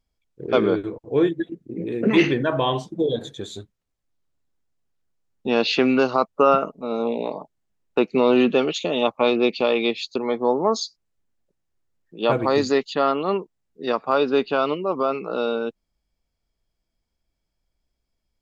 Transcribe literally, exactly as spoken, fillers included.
Tabii. Ee, o yüzden e, birbirine bağımsız oluyor açıkçası. Ya şimdi hatta e, teknoloji demişken yapay zekayı geçiştirmek olmaz. Tabii Yapay ki. zekanın yapay zekanın da ben